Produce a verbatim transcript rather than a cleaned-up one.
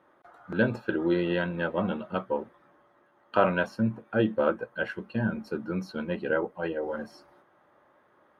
Llant tfelwiyin-nniḍen n Apple, qqaren-asent iPad acu kan tteddun s unagraw iOS.